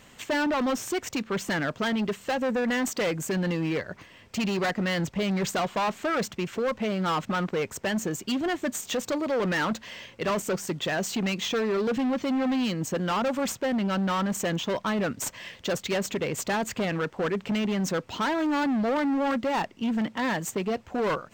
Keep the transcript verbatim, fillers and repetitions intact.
found almost sixty percent are planning to feather their nest eggs in the new year. T D recommends paying yourself off first before paying off monthly expenses, even if it's just a little amount. It also suggests you make sure you're living within your means and not overspending on non-essential items. Just yesterday, StatsCan reported Canadians are piling on more and more debt even as they get poorer.